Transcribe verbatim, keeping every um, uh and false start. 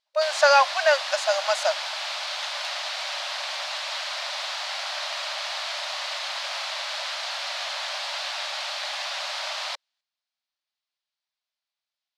bin sarakunan ƙasar Masar.